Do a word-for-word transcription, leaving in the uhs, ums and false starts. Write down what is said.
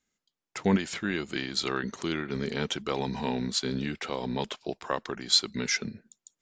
Twenty-three of these are included in the Antebellum Homes in Utah multiple property submission.